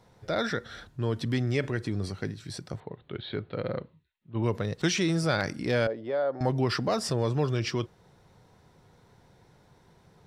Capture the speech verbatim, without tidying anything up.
та же, но тебе не противно заходить в светофор. То есть это другое понятие. Короче, я не знаю, я, я могу ошибаться, возможно, я чего-то